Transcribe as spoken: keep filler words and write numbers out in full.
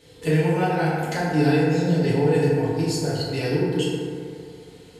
Tenemos una gran cantidad de niños, de jóvenes deportistas, de adultos